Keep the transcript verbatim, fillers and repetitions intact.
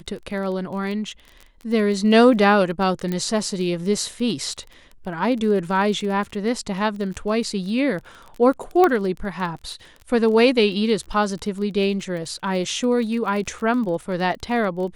took Caroline Orange. "There is no doubt about the necessity of this feast, but I do advise you after this to have them twice a year, or quarterly perhaps, for the way they eat is positively dangerous. I assure you I tremble for that terrible